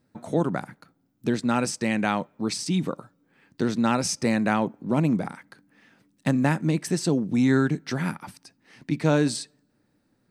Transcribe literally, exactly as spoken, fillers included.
quarterback. There's not a standout receiver. There's not a standout running back. And that makes this a weird draft because